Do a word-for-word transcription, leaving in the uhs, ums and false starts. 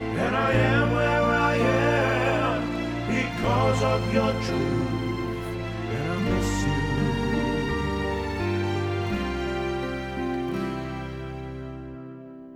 And I am where I am because of your truth. And I miss you.